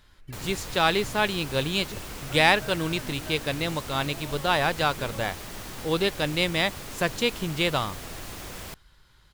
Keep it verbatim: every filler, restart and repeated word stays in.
जिस चाल्ली साढ़ियें ग'लियें च गैर-कनूनी तरीके कन्नै मकानें गी बधाया जा करदा ऐ, ओह्दे कन्नै में सच्चैं खिंझे दा आं।